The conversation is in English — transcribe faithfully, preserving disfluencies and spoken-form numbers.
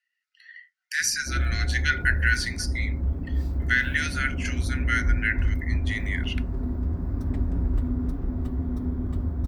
This is a logical addressing scheme. Values are chosen by the network engineer.